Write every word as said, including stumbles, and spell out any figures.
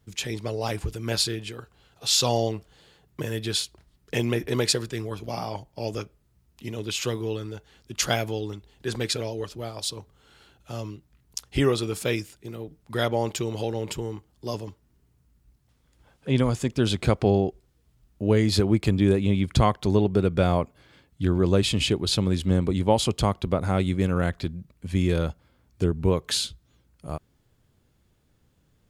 who've changed my life with a message or a song. Man, it just and ma- it makes everything worthwhile. All the, you know, the struggle and the, the travel, and it just makes it all worthwhile. So, um, heroes of the faith, you know, grab on to them, hold on to them, love them. You know, I think there's a couple ways that we can do that. You know, you've talked a little bit about your relationship with some of these men, but you've also talked about how you've interacted via their books. Uh,